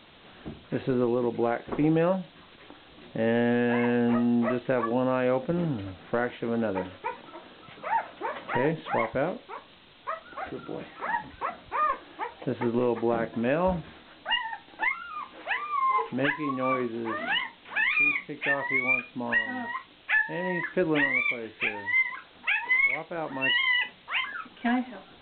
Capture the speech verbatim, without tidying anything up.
This is a little black female, and just have one eye open, a fraction of another. Okay, swap out. Good boy. This is a little black male, making noises. He's ticked off, he wants mom. And he's fiddling on the place here. Swap out, Mike. Can I help?